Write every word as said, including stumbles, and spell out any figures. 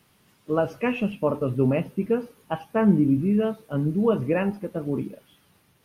Les caixes fortes domèstiques estan dividides en dues grans categories.